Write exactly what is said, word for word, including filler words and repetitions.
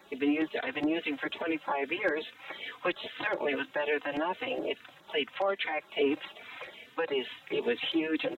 I've been, used, I've been using for twenty-five years, which certainly was better than nothing. It played four-track tapes, but it was huge and